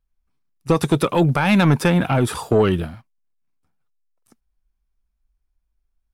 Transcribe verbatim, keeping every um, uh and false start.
dat ik het er ook bijna meteen uitgooide.